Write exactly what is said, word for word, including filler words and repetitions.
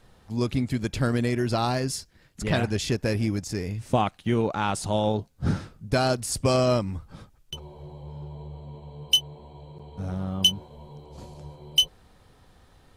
looking through the Terminator's eyes. It's yeah. kind of the shit that he would see. Fuck you, asshole. Dad sperm. Um...